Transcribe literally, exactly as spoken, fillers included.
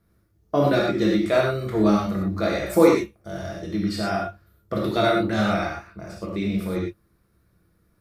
Oh, mendapat dijadikan ruang terbuka ya, void. Nah, jadi bisa pertukaran udara. Nah, seperti ini void.